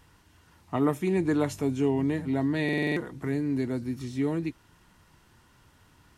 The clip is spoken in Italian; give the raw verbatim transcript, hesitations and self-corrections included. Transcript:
Alla fine della stagione, la Meyer prende la decisione di